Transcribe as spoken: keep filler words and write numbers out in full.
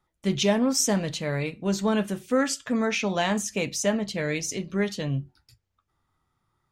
The General Cemetery was one of the first commercial landscape cemeteries in Britain.